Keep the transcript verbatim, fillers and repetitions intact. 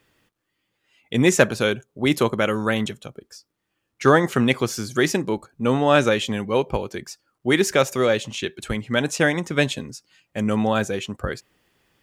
In this episode, we talk about a range of topics. Drawing from Nicholas's recent book, Normalization in World Politics, we discuss the relationship between humanitarian interventions and normalization process.